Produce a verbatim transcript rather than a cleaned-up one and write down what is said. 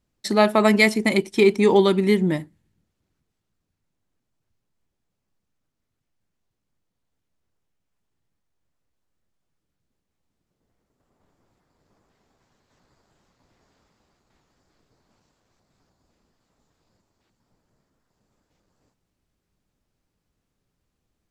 aşılar falan gerçekten etki ediyor olabilir mi?